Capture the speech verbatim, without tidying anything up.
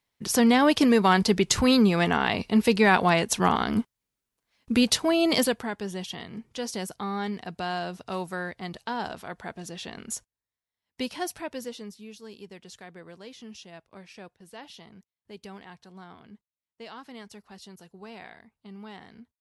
So now we can move on to between you and I and figure out why it's wrong. Between is a preposition, just as on, above, over, and of are prepositions. Because prepositions usually either describe a relationship or show possession, they don't act alone. They often answer questions like where and when.